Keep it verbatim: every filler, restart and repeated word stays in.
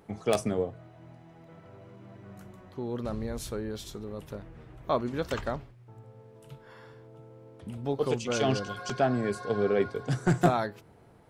Chlasnęło. Kurna, mięso i jeszcze dwa te. O, biblioteka. Book po co ci książki? Czytanie jest overrated. Tak.